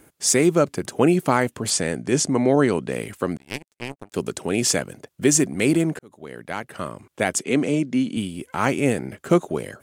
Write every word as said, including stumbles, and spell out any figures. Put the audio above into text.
Save up to twenty-five percent this Memorial Day from the eighteenth until the twenty-seventh. Visit made in cookware dot com. That's M A D E I N cookware